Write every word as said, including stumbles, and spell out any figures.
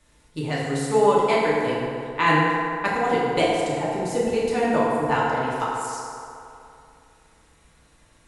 He has restored everything, and I thought it best to have him simply turned off without any fuss.